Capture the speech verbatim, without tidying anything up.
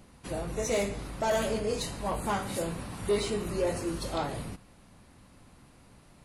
Kasi parang in each function, there should be a H R.